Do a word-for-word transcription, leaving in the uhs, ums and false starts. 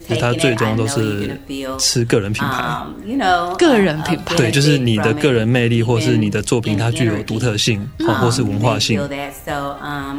它最终都是吃个人品牌，个人品牌，对，就是你的个人魅力，或是你的作品它具有独特性，或是文化性。